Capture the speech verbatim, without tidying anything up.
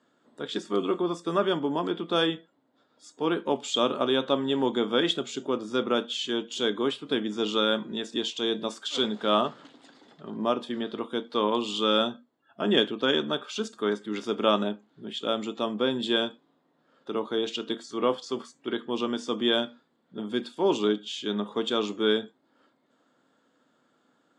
Tak się swoją drogą zastanawiam, bo mamy tutaj spory obszar, ale ja tam nie mogę wejść, na przykład zebrać czegoś. Tutaj widzę, że jest jeszcze jedna skrzynka. Martwi mnie trochę to, że... A nie, tutaj jednak wszystko jest już zebrane. Myślałem, że tam będzie trochę jeszcze tych surowców, z których możemy sobie wytworzyć, no chociażby